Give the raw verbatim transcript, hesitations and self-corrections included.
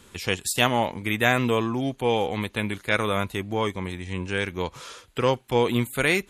Cioè, stiamo gridando al lupo o mettendo il carro davanti ai buoi, come si dice in gergo, troppo in fretta.